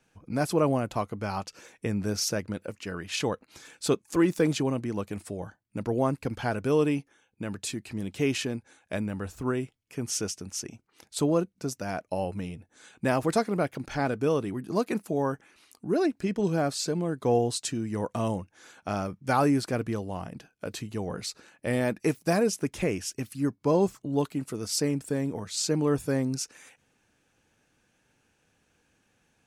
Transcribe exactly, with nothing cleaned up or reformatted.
And that's what I want to talk about in this segment of Jerry Short. So three things you want to be looking for. Number one, compatibility. Number two, communication. And number three, consistency. So what does that all mean? Now, if we're talking about compatibility, we're looking for really people who have similar goals to your own. Uh, values got to be aligned uh, to yours. And if that is the case, if you're both looking for the same thing or similar things,